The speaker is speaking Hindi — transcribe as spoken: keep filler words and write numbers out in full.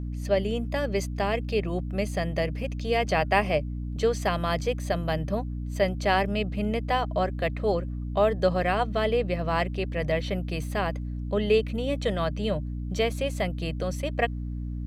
स्वलीनता विस्तार के रूप में संदर्भित किया जाता है, जो सामाजिक संबंधों, संचार में भिन्नता और कठोर और दोहराव वाले व्यवहार के प्रदर्शन के साथ उल्लेखनीय चुनौतियों जैसे संकेतों से प्र